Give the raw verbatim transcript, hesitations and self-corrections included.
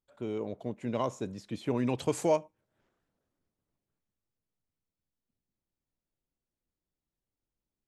qu'on continuera cette discussion une autre fois.